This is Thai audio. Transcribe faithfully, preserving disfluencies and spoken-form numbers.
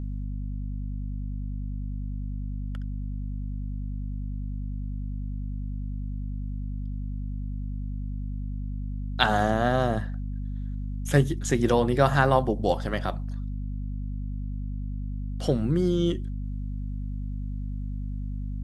อ่าเซกิเซกิโรนี่ก็ห้ารอบบวกบวกใช่ไหมครับผมมี